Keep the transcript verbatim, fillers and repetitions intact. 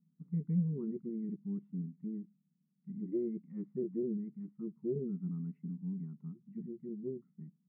उसके कई ममालिक में ये रिपोर्ट्स मिलती हैं कि इन्हें एक ऐसे दिन में एक ऐसा खून नज़र आना शुरू हो गया था जो इनके मुल्क से